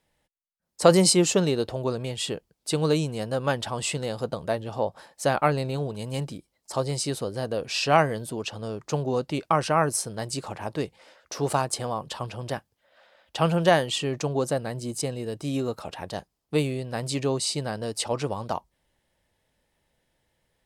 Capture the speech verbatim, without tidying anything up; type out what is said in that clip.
曹金熙顺利地通过了面试。经过了一年的漫长训练和等待之后，在二零零五年年底，曹金熙所在的十二人组成的中国第二十二次南极考察队出发前往长城站。长城站是中国在南极建立的第一个考察站，位于南极洲西南的乔治王岛。